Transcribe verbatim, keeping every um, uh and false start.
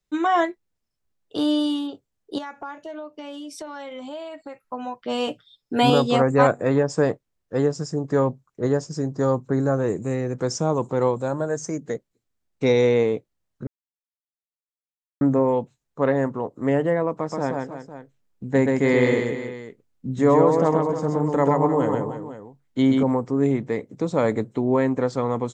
mal. Y, y aparte lo que hizo el jefe, como que me No, pero llevó a... ella, ella se, ella se sintió, ella se sintió pila de, de, de pesado, pero déjame decirte que cuando, por ejemplo, me ha llegado a pasar de que yo estaba empezando un trabajo nuevo y como tú dijiste, tú sabes que tú entras a una posición